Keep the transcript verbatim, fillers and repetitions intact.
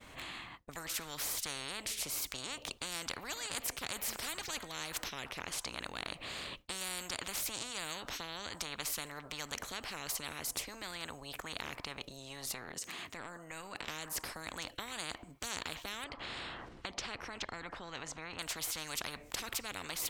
virtual stage to speak, and really it's it's kind of like live podcasting in a way. And the C E O, Paul Davison, revealed that Clubhouse now has two million weekly active users. There are no ads currently on it, but I found a TechCrunch article that was very interesting, which I talked about on my